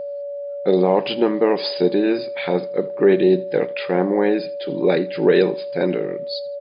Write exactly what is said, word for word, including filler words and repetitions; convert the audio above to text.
A large number of cities has upgraded their tramways to light rail standards.